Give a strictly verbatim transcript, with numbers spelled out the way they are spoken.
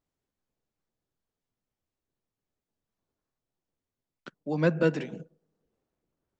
ومات بدري.